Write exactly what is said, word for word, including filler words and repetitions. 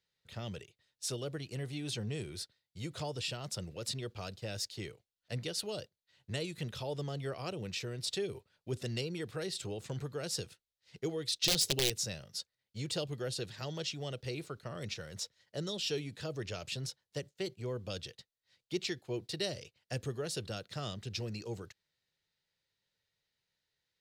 Comedy, celebrity interviews, or news, you call the shots on what's in your podcast queue. And guess what? Now you can call them on your auto insurance too with the Name Your Price tool from Progressive. It works just the way it sounds. You tell Progressive how much you want to pay for car insurance, and they'll show you coverage options that fit your budget. Get your quote today at progressive dot com to join the over